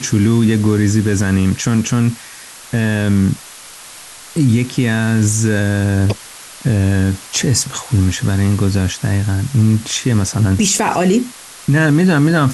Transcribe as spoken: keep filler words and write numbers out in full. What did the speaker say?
کوچولو یه گریزی بزنیم، چون چون یکی از چه اسم خوبی میشه برای این گزارش دقیقاً؟ این چیه مثلا؟ بیش فعالی؟ نه میدونم میدونم